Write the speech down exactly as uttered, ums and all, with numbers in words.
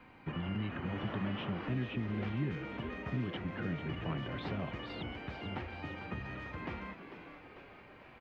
The unique multidimensional energy milieu in which we currently find ourselves.